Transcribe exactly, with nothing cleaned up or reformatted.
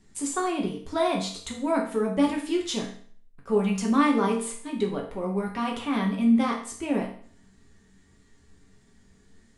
Society pledged to work for a better future. According to my lights, I do what poor work I can in that spirit.